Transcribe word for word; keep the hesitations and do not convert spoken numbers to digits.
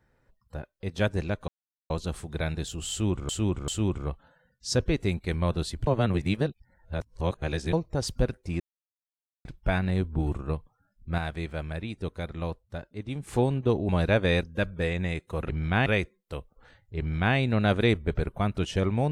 e già della cosa fu grande sussurro, surro, surro. Sapete in che modo si provano i divel? A poca volta spartir pane e burro, ma aveva marito Carlotta, ed in fondo uomo era verda bene e corre mai retto, e mai non avrebbe, per quanto c'è al mondo,